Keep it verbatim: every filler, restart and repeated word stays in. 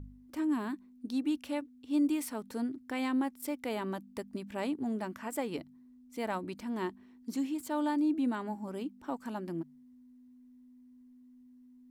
बिथाङा गिबि खेब हिन्दी सावथुन कयामत से कयामत तकनिफ्राय मुंदांखा जायो, जेराव बिथाङा जूही चावलानि बिमा महरै फाव खालामदोंमोन।